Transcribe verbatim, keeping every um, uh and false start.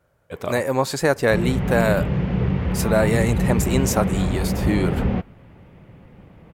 Nej, jag måste säga att jag är lite sådär, jag är inte hemskt insatt i just hur